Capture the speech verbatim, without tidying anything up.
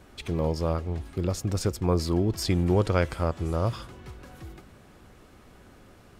Ich genau sagen. Wir lassen das jetzt mal so, ziehen nur drei Karten nach.